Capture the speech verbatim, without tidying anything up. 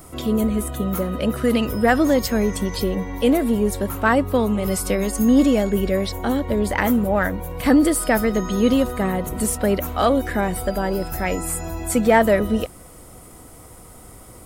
King and His Kingdom, including revelatory teaching, interviews with fivefold ministers, media leaders, authors, and more. Come discover the beauty of God displayed all across the body of Christ. Together, we